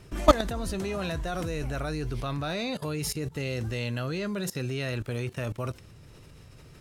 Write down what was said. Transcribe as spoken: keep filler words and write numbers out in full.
Bueno, estamos en vivo en la tarde de Radio Tupambaé. Hoy siete de noviembre es el día del periodista deportivo.